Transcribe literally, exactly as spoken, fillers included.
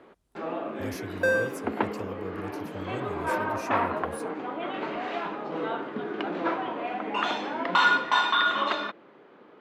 Наша делегация хотела бы обратить внимание на следующие вопросы.